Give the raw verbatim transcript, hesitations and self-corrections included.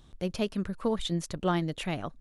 they'd taken precautions to blind the trail.